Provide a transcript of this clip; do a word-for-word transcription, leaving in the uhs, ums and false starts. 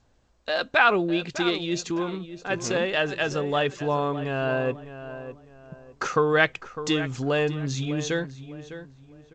About a week to get used to them, I'd say, as as a lifelong uh, corrective lens user.